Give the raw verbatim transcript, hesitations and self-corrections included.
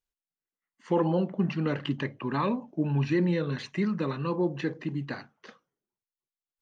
Forma un conjunt arquitectural homogeni en l'estil de la Nova Objectivitat.